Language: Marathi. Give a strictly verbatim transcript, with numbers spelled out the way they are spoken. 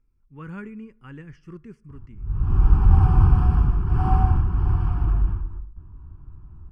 वऱ्हाडीनी आल्या श्रुतिस्मृती.